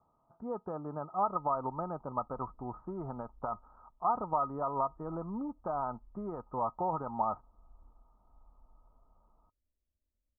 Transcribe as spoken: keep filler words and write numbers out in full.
tieteellinen arvailumenetelmä perustuu siihen, että arvailijalla ei ole mitään tietoa kohdemaasta.